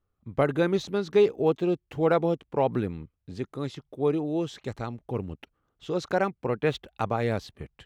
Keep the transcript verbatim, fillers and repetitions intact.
بڈگٲمِس منٛز گٔے اوترٕ تھوڑا بہت پرابلِم زِ کٲنٛسہِ کورِ اوس کیٚتھام کوٚرمُت سۄ ٲس کران پروٹیسٹ اَبایَہس پٮ۪ٹھ